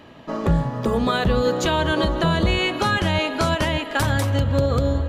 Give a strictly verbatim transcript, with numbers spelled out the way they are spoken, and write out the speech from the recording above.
তোমারও চরণ তলে গড়াই গড়াই কাঁদবো।